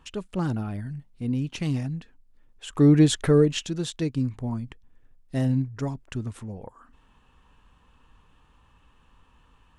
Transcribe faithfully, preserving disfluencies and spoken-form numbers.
a flat iron in each hand, screwed his courage to the sticking point, and dropped to the floor.